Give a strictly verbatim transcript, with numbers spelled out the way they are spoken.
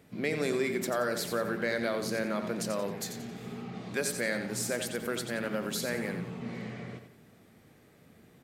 Mainly lead guitarist for every band I was in up until t- this band. This is actually the first band I've ever sang in.